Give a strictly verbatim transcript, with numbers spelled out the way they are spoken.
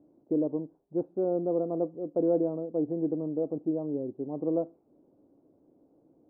ചെയ്യില്ല. അപ്പം ജസ്റ്റ് എന്താ പറയുക, നല്ല പരിപാടിയാണ്, പൈസയും കിട്ടുന്നുണ്ട്, അപ്പം ചെയ്യാമെന്ന് വിചാരിച്ചു. മാത്രമല്ല